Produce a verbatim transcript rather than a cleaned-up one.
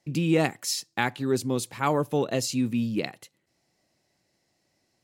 D X, Acura's most powerful S U V yet.